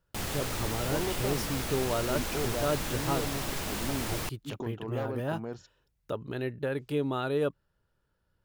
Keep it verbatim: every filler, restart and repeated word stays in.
जब हमारा छह सीटों वाला छोटा जहाज तूफान की चपेट में आ गया तब मैंने डर के मारे